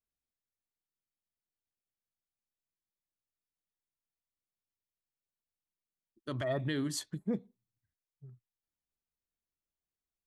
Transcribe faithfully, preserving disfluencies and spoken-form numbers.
The bad news.